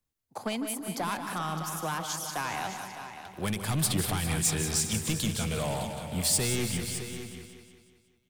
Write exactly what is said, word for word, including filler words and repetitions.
Quince.com slash style. When it comes to your finances, you think you've done it all. You've saved, you've